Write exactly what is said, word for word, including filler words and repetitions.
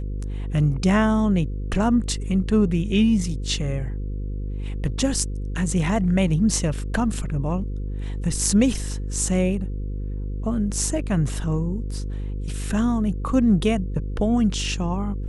and down he plumped into the easy chair. But just as he had made himself comfortable, the smith said, on second thoughts, he found he couldn't get the point sharp